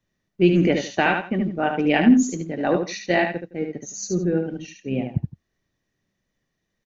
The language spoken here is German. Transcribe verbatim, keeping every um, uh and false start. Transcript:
Wegen der starken Varianz in der Lautstärke fällt das Zuhören schwer.